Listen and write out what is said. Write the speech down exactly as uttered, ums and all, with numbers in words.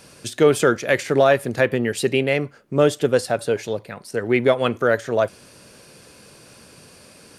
Just go search Extra Life and type in your city name. Most of us have social accounts there. We've got one for Extra Life.